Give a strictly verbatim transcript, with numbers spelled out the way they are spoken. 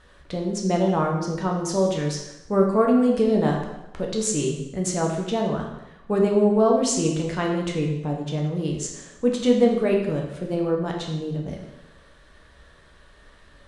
Captains, men at arms, and common soldiers were accordingly given up, put to sea, and sailed for Genoa, where they were well received and kindly treated by the Genoese, which did them great good, for they were much in need of it.